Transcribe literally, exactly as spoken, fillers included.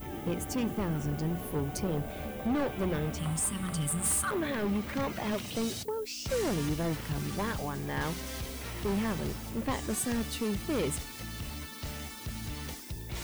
It's two thousand fourteen, not the nineteen seventies, and somehow you can't but help think, well, surely you've overcome that one now. We haven't. In fact, the sad truth is,